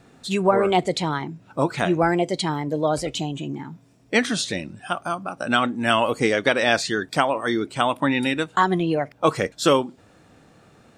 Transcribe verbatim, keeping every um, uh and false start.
You weren't or, at the time. Okay. You weren't at the time. The laws are changing now. Interesting. How, how about that? Now, now, okay, I've got to ask here, Cal- are you a California native? I'm a New York. Okay. So